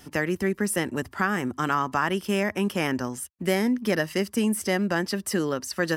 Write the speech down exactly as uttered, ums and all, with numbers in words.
thirty-three percent with Prime on all body care and candles. Then get a fifteen stem bunch of tulips for just